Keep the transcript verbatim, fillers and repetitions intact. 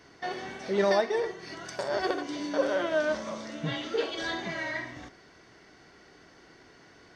You don't like it?